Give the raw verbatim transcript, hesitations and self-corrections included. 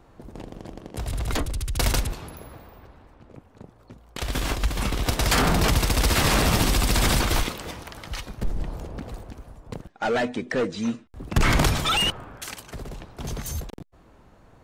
I like it, cut G.